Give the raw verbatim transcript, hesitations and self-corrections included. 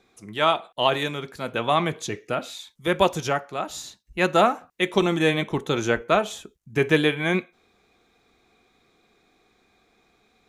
Ya Aryan ırkına devam edecekler ve batacaklar ya da ekonomilerini kurtaracaklar. Dedelerinin